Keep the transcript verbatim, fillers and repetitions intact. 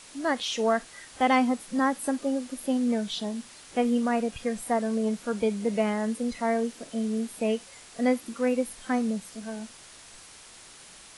Not sure that I had not something of the same notion, that he might appear suddenly and forbid the banns entirely for Amy's sake and as the greatest kindness to her.